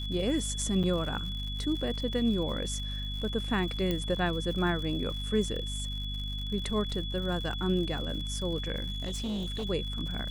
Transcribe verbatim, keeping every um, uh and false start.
Yes, Senora, two better than yours, but the fact is that I was admiring your frizzes, retorted the rather ungallant soldier as he moved away from her.